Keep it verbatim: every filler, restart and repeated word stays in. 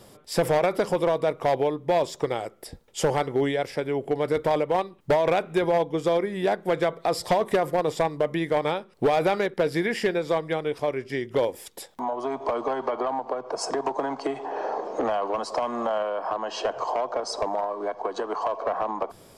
سفارت خود را در کابل باز کند. سخنگوی ارشد حکومت طالبان با رد واگذاری یک وجب از خاک افغانستان به بیگانه و عدم پذیرش نظامیان خارجی گفت. موضوع پایگاه بگرام ما باید تصریح بکنیم که افغانستان همش یک خاک است و ما یک وجب خاک را هم